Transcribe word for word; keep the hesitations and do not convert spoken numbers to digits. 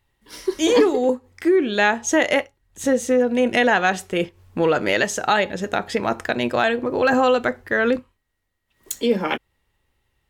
Juu, kyllä. Se, se, se on niin elävästi mulla mielessä aina se taksimatka, niin kuin aina kun mä kuulen Hollaback Girlia. Ihan.